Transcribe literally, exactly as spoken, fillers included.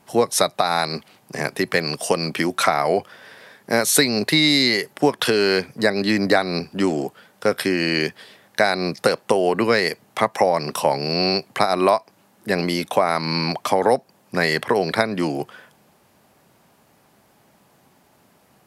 พวกซาตานนะที่เป็นคนผิวขาวสิ่งที่พวกเธอยังยืนยันอยู่ก็คือการเติบโตด้วยพระพรของพระอัลเลาะห์ยังมีความเคารพในพระองค์ท่านอยู่